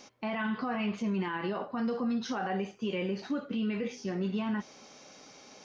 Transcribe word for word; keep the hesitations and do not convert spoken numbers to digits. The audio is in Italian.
Era ancora in seminario quando cominciò ad allestire le sue prime versioni di Anastasia.